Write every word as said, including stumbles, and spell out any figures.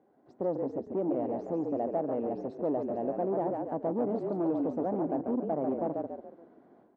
tres de septiembre a las seis de la tarde en las escuelas de la localidad a talleres como los que se van a impartir para evitar